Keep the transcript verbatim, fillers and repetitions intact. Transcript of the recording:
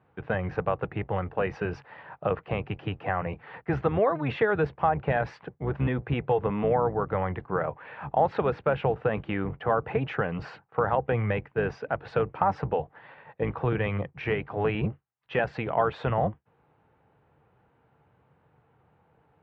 things about the people and places of Kankakee County, because the more we share this podcast with new people, the more we're going to grow. Also, a special thank you to our patrons for helping make this episode possible, including Jake Lee, Jesse Arsenal,